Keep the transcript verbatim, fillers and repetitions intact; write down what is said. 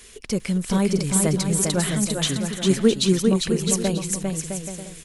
Victor confided his sentiments to a handkerchief with which he was mopping his face.